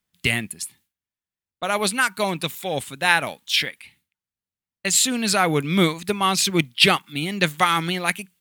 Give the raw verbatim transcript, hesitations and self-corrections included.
dentist. But I was not going to fall for that old trick. As soon as I would move, the monster would jump me and devour me like a